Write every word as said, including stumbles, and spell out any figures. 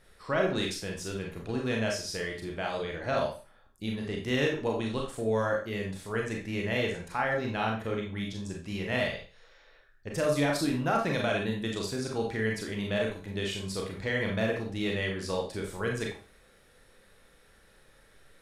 incredibly expensive and completely unnecessary to evaluate her health. Even if they did, what we look for in forensic D N A is entirely non-coding regions of D N A. It tells you absolutely nothing about an individual's physical appearance or any medical condition, so comparing a medical D N A result to a forensic